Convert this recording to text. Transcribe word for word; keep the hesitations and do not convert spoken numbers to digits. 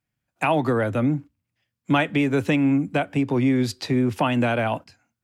algorithm might be the thing that people use to find that out.